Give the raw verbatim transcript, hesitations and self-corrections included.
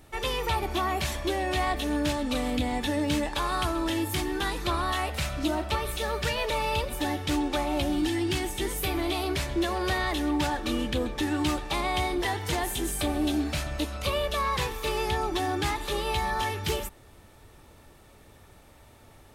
Let me right apart, wherever and whenever, you're always in my heart. Your voice still remains like the way you used to say my name. No matter what we go through, we'll end up just the same. The pain that I feel will not heal or keep